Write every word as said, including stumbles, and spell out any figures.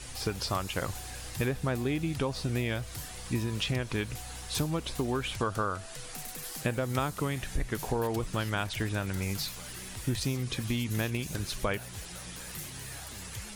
said Sancho, and if my lady Dulcinea is enchanted, so much the worse for her. And I'm not going to pick a quarrel with my master's enemies, who seem to be many and spiteful.